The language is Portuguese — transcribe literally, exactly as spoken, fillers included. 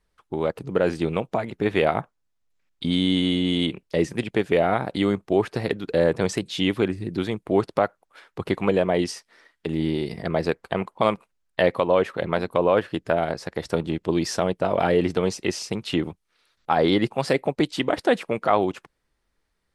tipo, aqui no Brasil não paga I P V A e é isento de I P V A e o imposto é, redu- é, tem um incentivo, ele reduz o imposto para porque como ele é mais ele é mais ec- é, econômico- é ecológico, é mais ecológico e tá essa questão de poluição e tal, aí eles dão esse esse incentivo. Aí ele consegue competir bastante com o carro, tipo,